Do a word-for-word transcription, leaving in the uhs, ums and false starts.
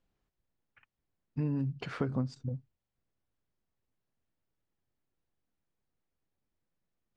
Hum, o que foi acontecer?